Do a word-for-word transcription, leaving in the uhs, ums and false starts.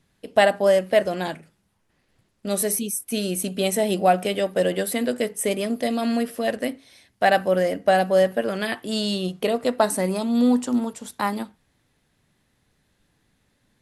para poder perdonarlo. No sé si, si, si piensas igual que yo, pero yo siento que sería un tema muy fuerte para poder, para poder perdonar y creo que pasaría muchos, muchos años.